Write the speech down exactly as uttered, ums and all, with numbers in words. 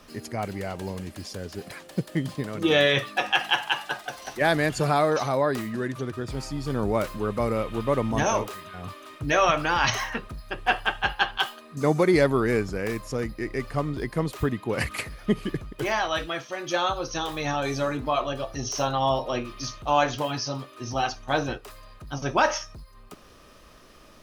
it's got to be abalone if he says it. You know what yeah. I mean? Yeah, man. So how are, how are you? You ready for the Christmas season or what? We're about a we're about a month no. out right now. No, I'm not. Nobody ever is, eh? It's like it, it comes it comes pretty quick. Yeah, like my friend John was telling me how he's already bought like his son all like just oh I just bought my son his last present. I was like, what?